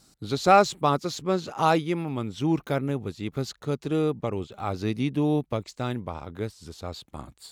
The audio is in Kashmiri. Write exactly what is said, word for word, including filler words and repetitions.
زٕساس پانژس منٛز آیہِ یِم منظوٗر کرنہٕ وٕظیٖفس خٲطرٕ بروز آزٲدی دۄہ، پٲکستان بہہ اگست زٕساس پانژھ۔